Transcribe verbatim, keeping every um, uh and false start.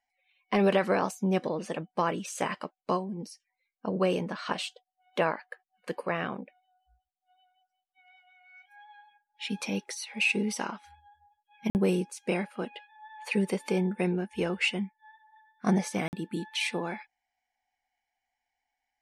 and whatever else nibbles at a body sack of bones away in the hushed dark of the ground. She takes her shoes off and wades barefoot through the thin rim of the ocean on the sandy beach shore.